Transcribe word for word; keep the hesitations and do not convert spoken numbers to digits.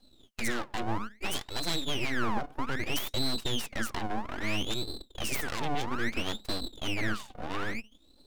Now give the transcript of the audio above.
Also, ähm, was, was eigentlich mein Hauptproblem ist, inhaltlich, ist einfach, äh, es ist ein Anime ohne direkte, äh, wenn ich, äh,